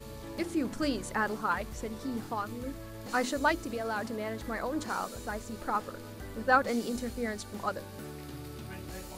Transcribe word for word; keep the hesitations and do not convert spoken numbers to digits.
If you please, Adelheid, said he haughtily, I should like to be allowed to manage my own child as I see proper, without any interference from others.